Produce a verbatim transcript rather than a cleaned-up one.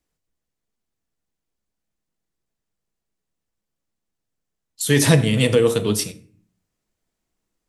所以他年年都有很多情。